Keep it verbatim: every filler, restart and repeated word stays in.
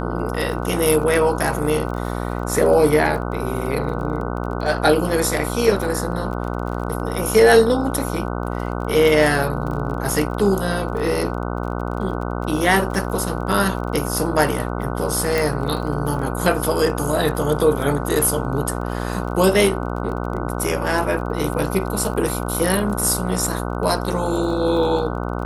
eh, tiene huevo, carne, cebolla, eh, algunas veces ají, otras veces no, en general no mucho ají, eh, aceituna, eh, y hartas cosas más, eh, son varias, entonces no, no me acuerdo de todas, de todas, realmente son muchas. Puede llevar eh, cualquier cosa, pero generalmente son esas cuatro